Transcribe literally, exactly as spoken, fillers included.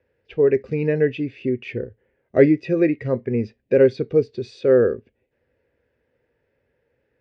toward a clean energy future are utility companies that are supposed to serve.